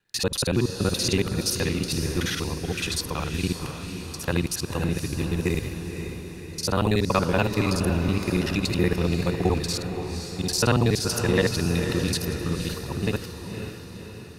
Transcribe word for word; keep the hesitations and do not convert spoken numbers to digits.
Абсолютно все представители высшего общества Липы, столицы Талмит-Бельведери, самые богатые и знаменитые жители этого мегаполиса и самые состоятельные туристы других планет